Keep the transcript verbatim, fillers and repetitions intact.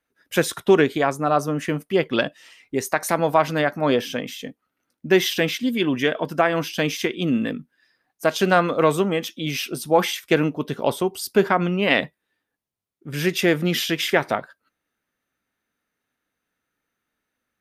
przez których ja znalazłem się w piekle, jest tak samo ważne jak moje szczęście, gdyż szczęśliwi ludzie oddają szczęście innym. Zaczynam rozumieć, iż złość w kierunku tych osób spycha mnie w życie w niższych światach.